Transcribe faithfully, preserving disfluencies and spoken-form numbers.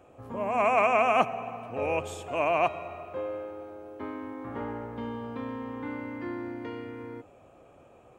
Tosca